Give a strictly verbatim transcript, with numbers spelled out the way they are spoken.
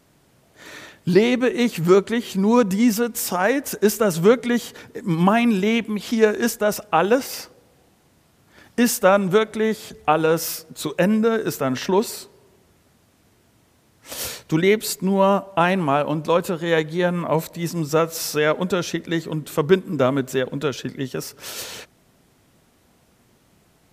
Lebe ich wirklich nur diese Zeit? Ist das wirklich mein Leben hier? Ist das alles? Ist dann wirklich alles zu Ende? Ist dann Schluss? Du lebst nur einmal und Leute reagieren auf diesen Satz sehr unterschiedlich und verbinden damit sehr Unterschiedliches.